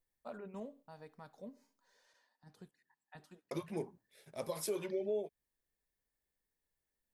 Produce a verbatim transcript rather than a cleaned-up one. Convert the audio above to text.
Pas le nom avec Macron. Un truc, un truc. Un autre mot. À partir du moment